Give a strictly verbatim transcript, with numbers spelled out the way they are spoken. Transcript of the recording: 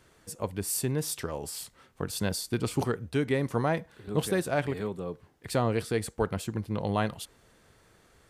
of the Sinistrals voor de S N E S. Dit was vroeger de game voor mij. Heel Nog steeds eigenlijk. Heel dope. Ik zou een rechtstreekse port naar Super Nintendo Online als